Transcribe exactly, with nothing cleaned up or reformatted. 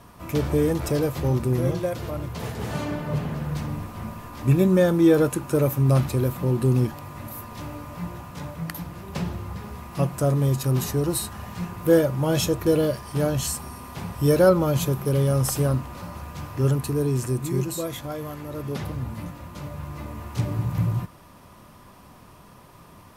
Köpeğin telef olduğunu, bilinmeyen bir yaratık tarafından telef olduğunu aktarmaya çalışıyoruz ve manşetlere, yans yerel manşetlere yansıyan görüntüleri izletiyoruz. Büyükbaş hayvanlara dokunmuyor.